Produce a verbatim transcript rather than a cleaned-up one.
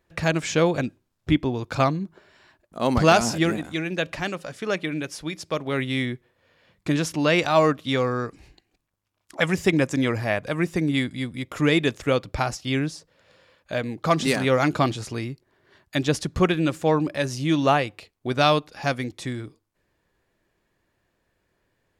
kind of show and people will come. Oh my Plus, God, you're yeah. you're in that kind of. I feel like you're in that sweet spot where you can just lay out your everything that's in your head, everything you you, you created throughout the past years, um, consciously yeah. or unconsciously, and just to put it in a form as you like, without having to